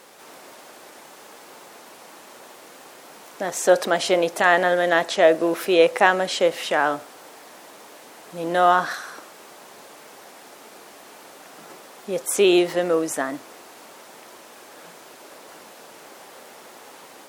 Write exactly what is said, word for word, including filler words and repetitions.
לעשות מה שניתן על מנת שהגוף יהיה כמה שאפשר נינוח, יציב ומאוזן.